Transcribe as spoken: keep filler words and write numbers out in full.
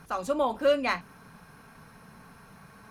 สองชั่วโมงครึ่งไง